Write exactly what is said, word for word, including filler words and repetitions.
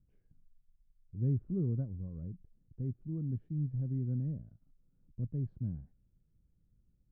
They flew, that was all right. They flew in machines heavier than air, but they smashed.